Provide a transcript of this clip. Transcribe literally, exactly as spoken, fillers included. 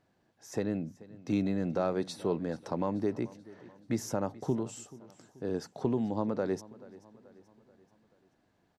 senin dininin davetçisi olmaya tamam dedik. Biz sana kuluz. Kulum Muhammed Aleyhisselam